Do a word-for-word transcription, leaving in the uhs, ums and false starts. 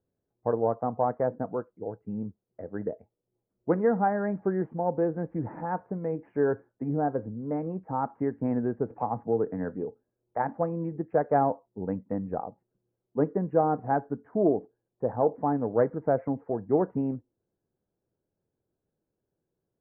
Part of the Locked On Podcast Network, your team every day. When you're hiring for your small business, you have to make sure that you have as many top-tier candidates as possible to interview. That's why you need to check out LinkedIn Jobs. LinkedIn Jobs has the tools to help find the right professionals for your team